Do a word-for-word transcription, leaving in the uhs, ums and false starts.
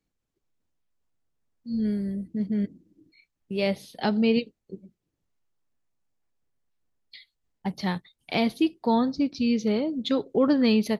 हम्म। Yes, अब मेरी। अच्छा, ऐसी कौन सी चीज है जो उड़ नहीं